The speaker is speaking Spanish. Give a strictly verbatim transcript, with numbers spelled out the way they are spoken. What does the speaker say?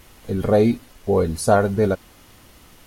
el rey o el zar de la